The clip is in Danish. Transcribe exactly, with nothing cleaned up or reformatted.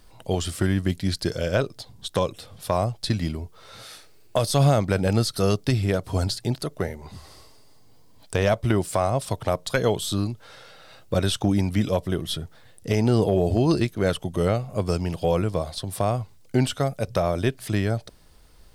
Og selvfølgelig vigtigste af alt, stolt far til Lilo. Og så har han blandt andet skrevet det her på hans Instagram. Da jeg blev far for knap tre år siden, var det sgu en vild oplevelse. Anede overhovedet ikke, hvad jeg skulle gøre, og hvad min rolle var som far. Ønsker, at der er lidt flere,